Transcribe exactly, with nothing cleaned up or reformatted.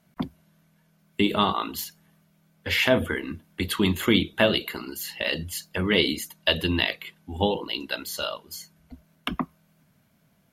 The arms: a chevron between three pelicans' heads erased at the neck, whirling themselves.